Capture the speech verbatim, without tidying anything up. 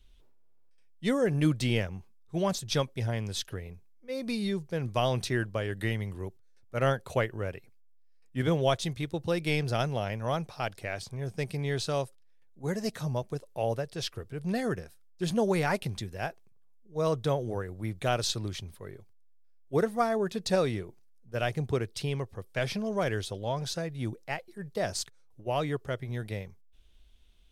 You're a new D M who wants to jump behind the screen. Maybe you've been volunteered by your gaming group, but aren't quite ready. You've been watching people play games online or on podcasts, and you're thinking to yourself, where do they come up with all that descriptive narrative? There's no way I can do that. Well, don't worry. We've got a solution for you. What if I were to tell you that I can put a team of professional writers alongside you at your desk while you're prepping your game?